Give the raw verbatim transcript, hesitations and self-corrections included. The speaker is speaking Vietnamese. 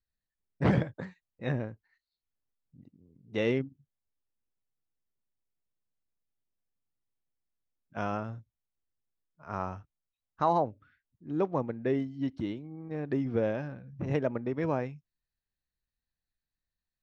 Vậy ờ ờ không không, lúc mà mình đi di chuyển đi về á, hay hay là mình đi máy bay?